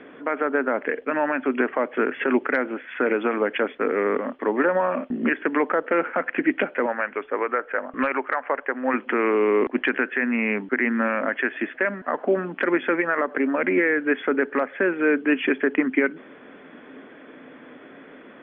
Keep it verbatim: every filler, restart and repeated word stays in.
Baza de date. În momentul de față se lucrează să se rezolve această uh, problemă. Este blocată activitatea în momentul ăsta, vă dați seama. Noi lucram foarte mult uh, cu cetățenii prin uh, acest sistem. Acum trebuie să vină la primărie, deci să deplaseze, deci este timp pierdut.